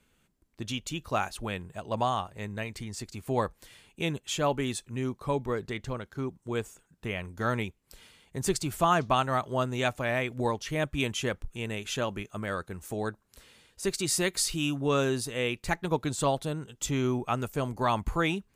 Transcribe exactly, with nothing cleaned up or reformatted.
The G T class win at Le Mans in nineteen sixty-four, in Shelby's new Cobra Daytona Coupe with Dan Gurney. In sixty-five, Bondurant won the F I A World Championship in a Shelby American Ford. sixty-six, he was a technical consultant to on the film Grand Prix